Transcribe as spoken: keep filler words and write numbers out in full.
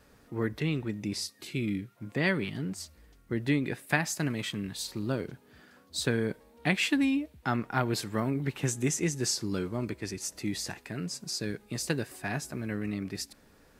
we're doing with these two variants, we're doing a fast animation and a slow. So actually, um, I was wrong, because this is the slow one because it's two seconds. So instead of fast, I'm going to rename this to